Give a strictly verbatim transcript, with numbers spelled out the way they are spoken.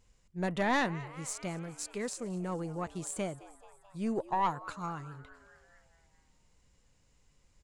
"Madame," he stammered, scarcely knowing what he said, "you are kind."